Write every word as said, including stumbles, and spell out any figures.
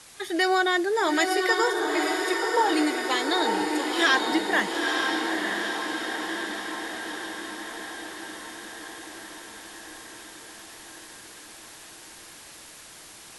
Acho demorado não, mas fica gostoso, fica tipo um bolinho de banana, só que rápido e prático.